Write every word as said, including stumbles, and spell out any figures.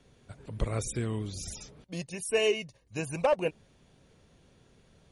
Brussels. B T said the Zimbabwean